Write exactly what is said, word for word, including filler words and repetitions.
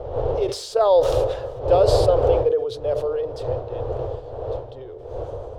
itself does something that it was never intended to do.